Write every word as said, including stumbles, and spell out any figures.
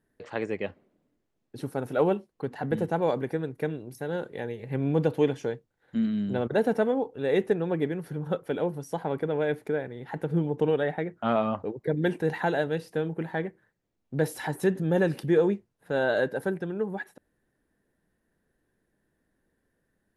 في حاجه زي كده؟ شوف انا في الاول كنت حبيت امم. اتابعه قبل كده من كام سنه، يعني هي من مده طويله شويه. امم. لما بدات اتابعه لقيت ان هم جايبينه في, الم... في الاول في الصحراء كده واقف كده، يعني حتى في البنطلون ولا اي حاجه. اه. اه. وكملت الحلقه ماشي تمام كل حاجه، بس حسيت ملل كبير قوي فاتقفلت منه. رحت